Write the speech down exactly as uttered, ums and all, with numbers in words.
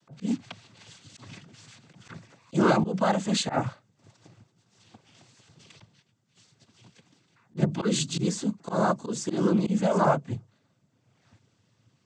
E o abro para fechar. Depois disso, coloco o selo no envelope.